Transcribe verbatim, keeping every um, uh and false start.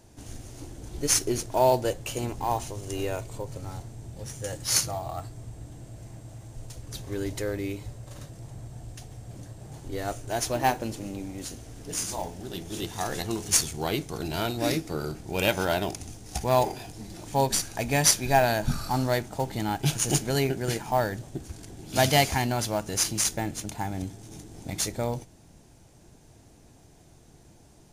This is all that came off of the uh, coconut with that saw. It's really dirty. Yep, that's what happens when you use it. This is all really, really hard. I don't know if this is ripe or non-ripe or whatever. I don't... Well, folks, I guess we got a unripe coconut because it's really, really hard. My dad kind of knows about this. He spent some time in Mexico.